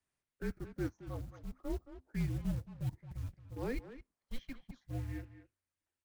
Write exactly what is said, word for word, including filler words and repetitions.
Это тест наушников при ремонте. Ой, в тихих условиях.